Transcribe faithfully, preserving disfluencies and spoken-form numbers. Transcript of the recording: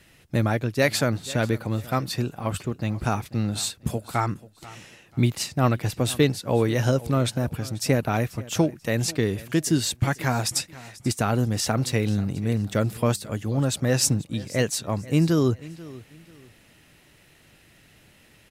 Med Michael Jackson så er vi kommet frem til afslutningen på aftenens program. Mit navn er Kasper Svens, og jeg havde fornøjelsen af at præsentere dig for to danske fritidspodcast. Vi startede med samtalen imellem John Frost og Jonas Madsen i Alt om Intet.